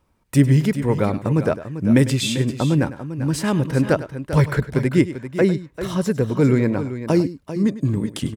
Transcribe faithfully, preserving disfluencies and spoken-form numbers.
T V ꯒꯤ programme ꯑꯃꯗ magician ꯑꯃꯅ ꯃꯁꯥ ꯃꯊꯟꯇ ꯄꯥꯏꯈꯠꯄꯗꯒꯤ ꯑꯩ ꯊꯥꯖꯗꯕꯒ ꯂꯣꯏꯅꯅ ꯑꯩ ꯃꯤꯠ ꯅꯣꯏꯈꯤ ꯫